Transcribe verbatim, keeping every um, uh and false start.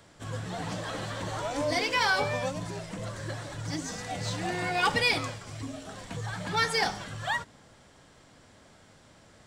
Let it go. Just drop it in. Come on, Seal.